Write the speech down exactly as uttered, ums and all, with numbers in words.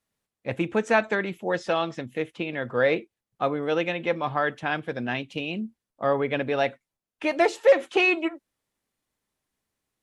If he puts out thirty-four songs and fifteen are great, are we really going to give him a hard time for the nineteen? Or are we going to be like, there's fifteen?